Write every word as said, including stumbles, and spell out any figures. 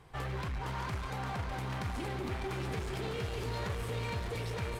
Den will ich nicht kriegen, erzähl dich nicht.